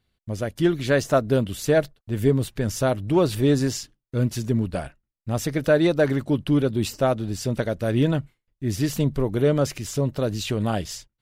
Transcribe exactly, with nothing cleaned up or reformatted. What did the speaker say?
Mas aquilo que já está dando certo, devemos pensar duas vezes antes de mudar. Na Secretaria da Agricultura do Estado de Santa Catarina, existem programas que são tradicionais.